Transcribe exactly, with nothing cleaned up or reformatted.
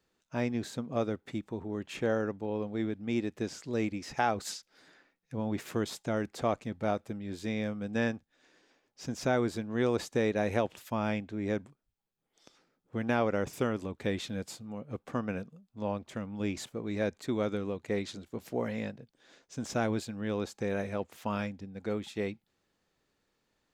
I knew some other people who were charitable, and we would meet at this lady's house when we first started talking about the museum. And then, since I was in real estate, I helped find, we had, we're now at our third location. It's more a permanent long-term lease, but we had two other locations beforehand. And since I was in real estate, I helped find and negotiate